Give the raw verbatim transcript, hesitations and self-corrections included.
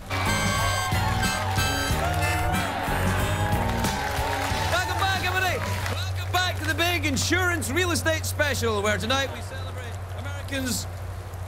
Welcome back, everybody. Welcome back to the big insurance real estate special, where tonight we celebrate Americans